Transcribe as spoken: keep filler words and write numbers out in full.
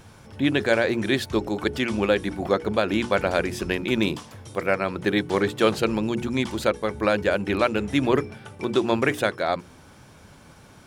Di negara Inggris, toko kecil mulai dibuka kembali pada hari Senin ini. Perdana Menteri Boris Johnson mengunjungi pusat perbelanjaan di London Timur untuk memeriksa keamanan.